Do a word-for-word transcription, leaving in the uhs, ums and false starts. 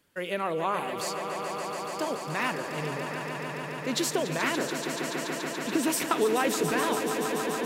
in our lives don't matter anymore. They just don't matter because that's not what life's about.